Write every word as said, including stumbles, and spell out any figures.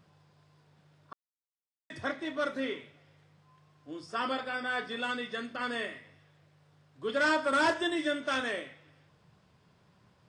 ધરતી પરથી હું સાબરકાંઠા જિલ્લાની જનતાને, ગુજરાત રાજ્યની જનતાને